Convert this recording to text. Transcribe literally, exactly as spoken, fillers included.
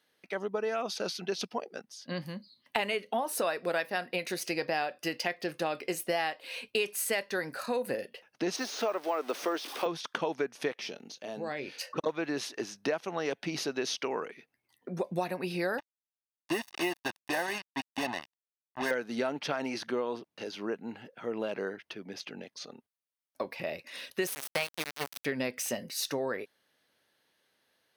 like everybody else, has some disappointments. Mm-hmm. And it also, what I found interesting about Detective Dog is that it's set during COVID. This is sort of one of the first post-COVID fictions. And right. COVID is, is definitely a piece of this story. W- why don't we hear? This is the very beginning where the young Chinese girl has written her letter to Mister Nixon. Okay. This is Thank You, Mister Nixon story.